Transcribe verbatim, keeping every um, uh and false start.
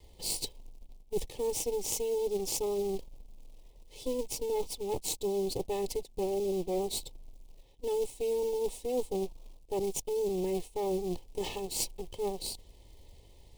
with crossings sealed and signed. Heeds not what storms about it burn and burst, no fear more fearful than its own may find the house across.